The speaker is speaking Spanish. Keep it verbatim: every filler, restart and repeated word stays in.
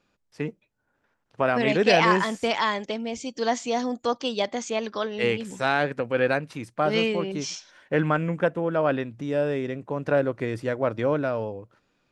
¿sí? Para Pero mí es lo que ideal a- es antes, antes Messi tú le hacías un toque y ya te hacía el gol él mismo. exacto, pero eran chispazos Uy, porque el man nunca tuvo la valentía de ir en contra de lo que decía Guardiola o